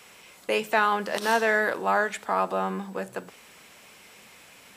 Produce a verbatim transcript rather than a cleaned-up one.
They found another large problem with the